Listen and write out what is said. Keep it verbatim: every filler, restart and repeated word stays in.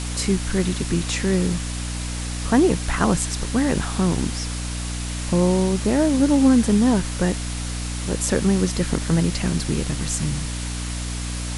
Too pretty to be true. Plenty of palaces, but where are the homes? Oh, there are little ones enough, but well, it certainly was different from any towns we had ever seen.